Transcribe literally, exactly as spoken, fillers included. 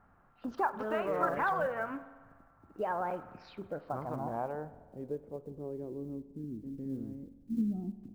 Yeah, but thanks for telling him. Yeah, like, super fucking Doesn't matter. Hey, they fucking probably got one health too. Mm-hmm.